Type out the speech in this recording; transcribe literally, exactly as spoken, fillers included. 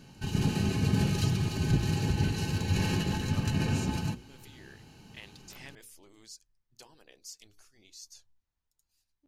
Tamiflu's dominance increased.